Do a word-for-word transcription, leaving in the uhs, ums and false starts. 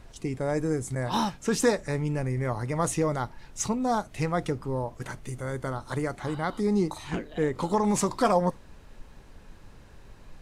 来ていただいてですね、そして、えー、みんなの夢を励ますようなそんなテーマ曲を歌っていただいたらありがたいなというふうに、えー、心の底から思って